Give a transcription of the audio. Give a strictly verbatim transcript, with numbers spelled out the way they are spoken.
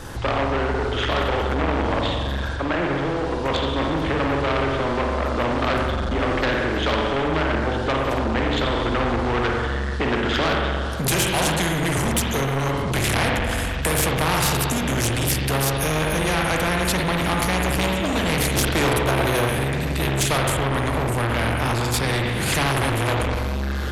Waar we de sluit al genomen was. Aan mijn gevoel was het nog niet helemaal duidelijk van wat dan uit die enquête zou komen en of dat dan mee zou genomen worden in het besluit. Dus als ik u nu goed uh, begrijp, uh, verbaast het u dus niet dat uh, ja, uiteindelijk zeg maar, die enquête geen rol meer heeft gespeeld bij uh, de besluitvorming over uh, A Z C Graven en Velpen?